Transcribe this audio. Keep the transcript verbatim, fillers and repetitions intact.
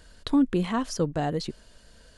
'Twon't be half so bad as you